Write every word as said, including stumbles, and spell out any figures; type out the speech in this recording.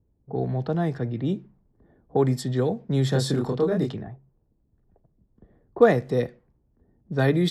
を持たない限り、法律上入社することができない。加えて、在留